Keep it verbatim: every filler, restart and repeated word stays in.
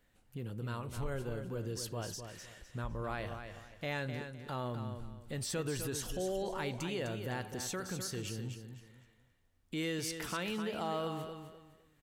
you know, the mount where the where this was, Mount Moriah. And um, and so there's this whole idea that the circumcision is kind of